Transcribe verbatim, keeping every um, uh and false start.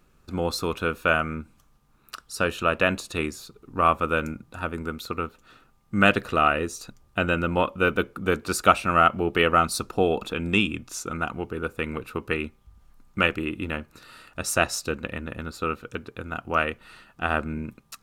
more sort of um, social identities rather than having them sort of medicalized. And then the, mo- the the the discussion around will be around support and needs, and that will be the thing which will be maybe, you know, assessed in in, in a sort of in that way. Um,